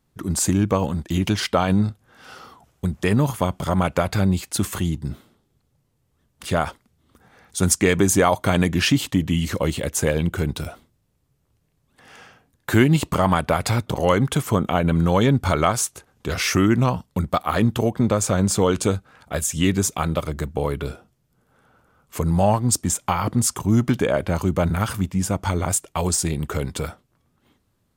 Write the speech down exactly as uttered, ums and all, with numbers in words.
und Silber und Edelsteinen, und dennoch war Brahmadatta nicht zufrieden. Tja, sonst gäbe es ja auch keine Geschichte, die ich euch erzählen könnte. König Brahmadatta träumte von einem neuen Palast, der schöner und beeindruckender sein sollte als jedes andere Gebäude. Von morgens bis abends grübelte er darüber nach, wie dieser Palast aussehen könnte.